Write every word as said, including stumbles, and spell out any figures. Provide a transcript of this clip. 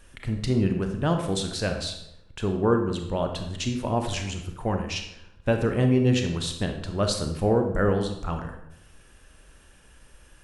continued with doubtful success, till word was brought to the chief officers of the Cornish that their ammunition was spent to less than four barrels of powder.